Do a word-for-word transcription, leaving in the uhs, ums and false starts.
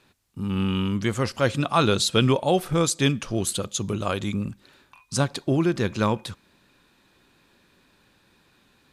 »Wir versprechen alles, wenn du aufhörst, den Toaster zu beleidigen«, sagt Ole, der glaubt,